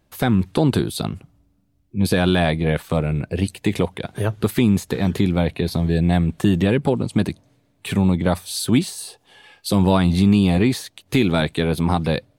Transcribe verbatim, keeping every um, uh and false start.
femton tusen, nu säger jag lägre för en riktig klocka, ja. Då finns det en tillverkare som vi har nämnt tidigare i podden som heter Chronograph Suisse, som var en generisk tillverkare som hade